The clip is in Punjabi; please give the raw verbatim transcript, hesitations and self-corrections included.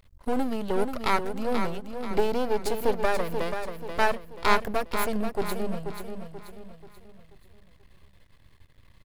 ਹੁਣ ਵੀ ਲੋਕ ਆਖਦੇ ਨੇ ਡੇਰੇ ਵਿੱਚ ਫਿਰਦਾ ਰਹਿੰਦਾ, ਪਰ ਆਖਦਾ ਕਿਸੇ ਨੂੰ ਕੁਝ ਵੀ ਨਹੀਂ।